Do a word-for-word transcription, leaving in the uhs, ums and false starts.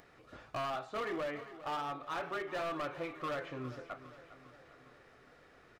Uh, so anyway, um, I break down my paint corrections